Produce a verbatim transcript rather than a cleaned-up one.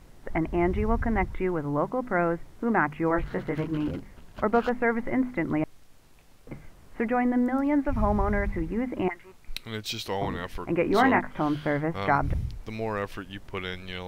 and Angie will connect you with local pros who match your specific needs. Or book a service instantly. So join the millions of homeowners who use Angie. And it's just all an effort. And get your so, next home service um, job. The more effort you put in, you know.